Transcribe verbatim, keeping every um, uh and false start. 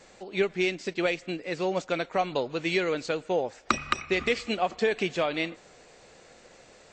The European situation is almost going to crumble with the euro and so forth. The addition of Turkey joining